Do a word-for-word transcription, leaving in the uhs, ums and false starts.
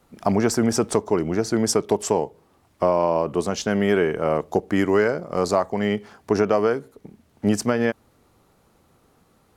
A může si vymyslet cokoliv. Může si vymyslet to, co do značné míry kopíruje zákonný požadavek. Nicméně